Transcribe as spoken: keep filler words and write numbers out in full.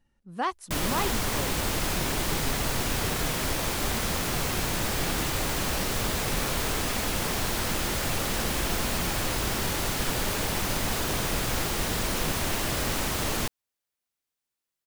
That's mighty good.